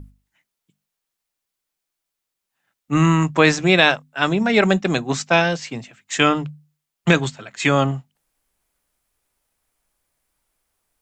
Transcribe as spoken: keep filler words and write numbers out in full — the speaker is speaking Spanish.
Mm, pues mira, a mí mayormente me gusta ciencia ficción, me gusta la acción.